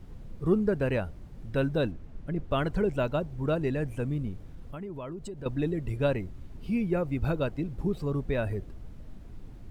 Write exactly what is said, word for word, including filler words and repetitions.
रुंद दऱ्या, दलदल आणि पाणथळ जागांत बुडालेल्या जमिनी आणि वाळूचे दबलेले ढिगारे ही या विभागातील भूस्वरूपे आहेत.